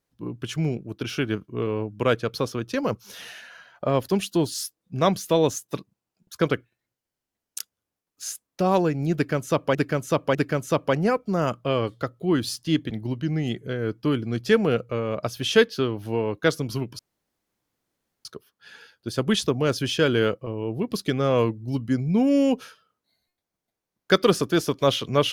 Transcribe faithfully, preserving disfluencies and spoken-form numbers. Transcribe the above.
п почему вот решили, э, брать и обсасывать темы, а, в том, что с нам стало стр скажем так стало не до конца по до конца по до конца понятно, а, какую степень глубины, э, той или иной темы, а, освещать в каждом из выпусков. То есть обычно мы освещали, э, выпуски на глубину, которая соответствует наш наш